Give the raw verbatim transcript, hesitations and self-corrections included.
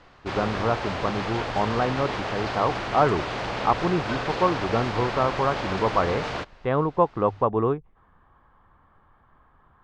যোগান ধৰা কোম্পানীবোৰ অনলাইনত বিচাৰি চাওক আৰু আপুনি যিসকল যোগান ধৰোঁতাৰ পৰা কিনিব পাৰে তেওঁলোকক লগ পাবলৈ